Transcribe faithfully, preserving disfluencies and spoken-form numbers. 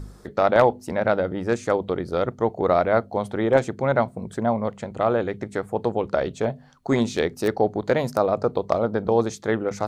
proiectarea, obținerea de avize și autorizări, procurarea, construirea și punerea în funcțiune a unor centrale electrice fotovoltaice cu injecție cu o putere instalată totală de douăzeci și trei virgulă șase